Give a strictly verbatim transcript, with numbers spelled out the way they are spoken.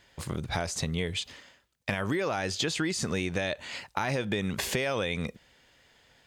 for the past ten years. And I realized just recently that I have been failing